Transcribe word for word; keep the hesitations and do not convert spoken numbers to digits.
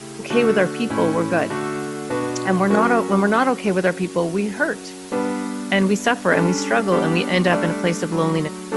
okay with our people, we're good. And we're not, when we're not okay with our people, we hurt and we suffer and we struggle and we end up in a place of loneliness.